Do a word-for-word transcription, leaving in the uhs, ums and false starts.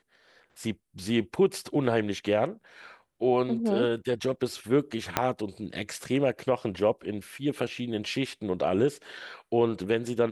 Sie, sie putzt unheimlich gern und Mhm. äh, der Job ist wirklich hart und ein extremer Knochenjob in vier verschiedenen Schichten und alles. Und wenn sie dann